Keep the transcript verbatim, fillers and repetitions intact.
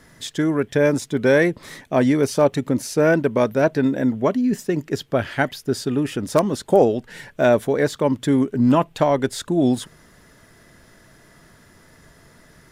two returns today. Are you, S A T U, concerned about that? And, and what do you think is perhaps the solution? Some has called uh, for Eskom to not target schools